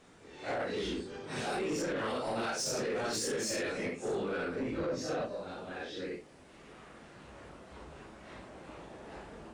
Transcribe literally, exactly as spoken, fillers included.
Actually, I think it's on, on that subject. I was just going to say, I think Paul, um, have you got yourself on that one actually?